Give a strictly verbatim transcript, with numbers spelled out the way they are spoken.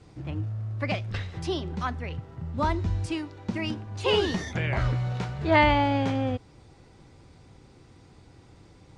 Thing. Forget it. Team on three. One, two, three, team! There. Yay!